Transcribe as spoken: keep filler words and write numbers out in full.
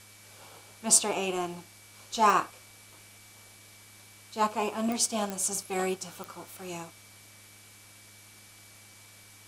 Mister Aiden, Jack. Jack, I understand this is very difficult for you.